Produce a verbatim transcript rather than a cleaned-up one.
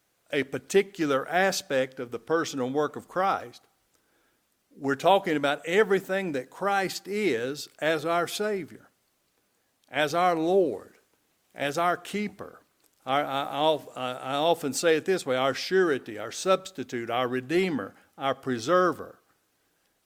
a particular aspect of the person and work of Christ. We're talking about everything that Christ is as our Savior, as our Lord, as our keeper. I, I, I often say it this way, our surety, our substitute, our redeemer, our preserver.